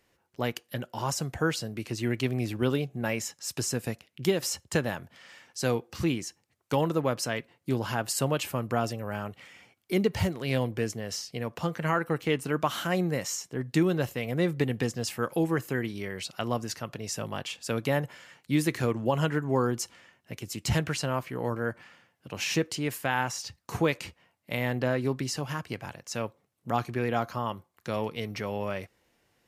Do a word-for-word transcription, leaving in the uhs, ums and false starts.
like an awesome person because you were giving these really nice, specific gifts to them. So please go onto the website. You'll have so much fun browsing around. Independently owned business, you know, punk and hardcore kids that are behind this. They're doing the thing, and they've been in business for over thirty years. I love this company so much. So again, use the code one hundred words. That gets you ten percent off your order. It'll ship to you fast, quick, and uh, you'll be so happy about it. So rockabilia dot com. Go enjoy.